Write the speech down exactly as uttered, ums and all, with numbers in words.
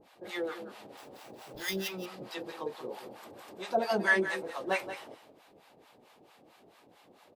you're really difficult to. You're talagang very difficult. Like, like